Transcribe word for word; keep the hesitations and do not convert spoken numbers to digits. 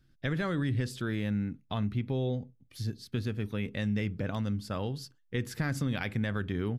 Every time we read history and on people specifically, and they bet on themselves, it's kind of something I can never do.